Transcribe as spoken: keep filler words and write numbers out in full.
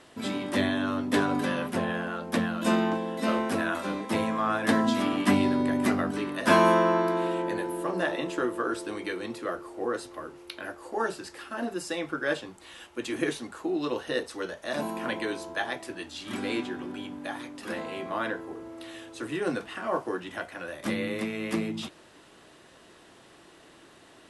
G down, down, left, down, down, up, down, up, A minor, G, then we got kind of our big F. And then from that intro verse, then we go into our chorus part. And our chorus is kind of the same progression, but you hear some cool little hits where the F kind of goes back to the G major to lead back to the A minor chord. So if you're doing the power chord, you'd have kind of the A, G.